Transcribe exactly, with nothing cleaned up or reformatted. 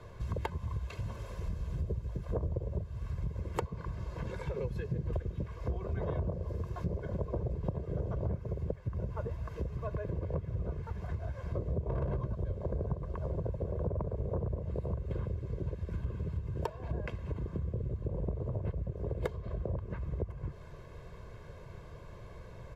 教えてください。ボール投げや派手一番大丈夫。